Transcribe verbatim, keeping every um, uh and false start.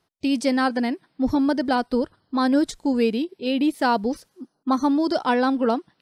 T Janardhanan, Muhammad Blathur, Manoj Kooveri, A D Saboos, Mahmood Allamkulam,